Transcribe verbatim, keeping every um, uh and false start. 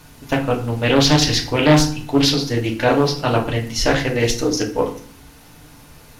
Cuenta con numerosas escuelas y cursos dedicados al aprendizaje de estos deportes.